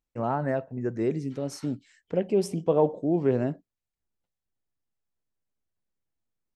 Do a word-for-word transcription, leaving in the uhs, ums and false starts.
lá, né, a comida deles. Então, assim, pra que você tem que pagar o cover, né?